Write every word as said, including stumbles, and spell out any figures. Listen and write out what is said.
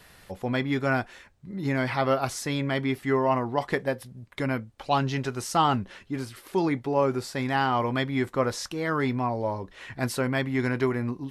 Or maybe you're going to, you know, have a, a scene, maybe if you're on a rocket that's going to plunge into the sun, you just fully blow the scene out. Or maybe you've got a scary monologue, and so maybe you're going to do it in